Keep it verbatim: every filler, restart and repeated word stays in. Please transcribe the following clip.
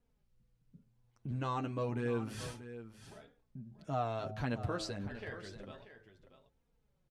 non-emotive, non-emotive uh, kind of person. Her character is developed.